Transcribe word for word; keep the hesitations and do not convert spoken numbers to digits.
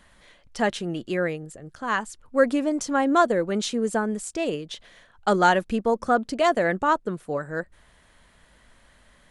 Touching the earrings and clasp were given to my mother when she was on the stage. A lot of people clubbed together and bought them for her.